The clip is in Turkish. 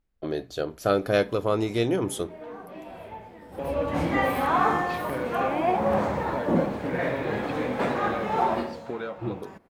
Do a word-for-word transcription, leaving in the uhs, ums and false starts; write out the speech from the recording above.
devam edeceğim. Sen kayakla falan ilgileniyor musun? Spor yapmadım.